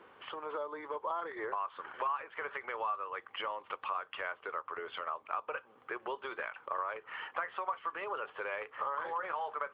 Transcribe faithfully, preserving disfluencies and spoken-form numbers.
as soon as I leave up out of here. Awesome. Well, it's going to take me a while to, like, Jones to podcast it, our producer, and I'll, I'll but it, it, we'll do that, all right? Thanks so much for being with us today. All right. Corey Holcomb.